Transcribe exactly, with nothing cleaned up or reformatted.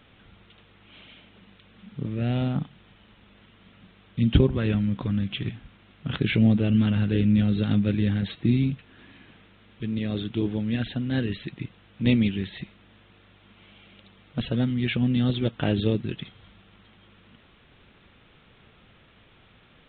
و اینطور بیان میکنه که وقتی شما در مرحله نیاز اولیه هستی به نیاز دومی اصلا نرسیدی، نمیرسی. مثلا میگه شما نیاز به غذا داری،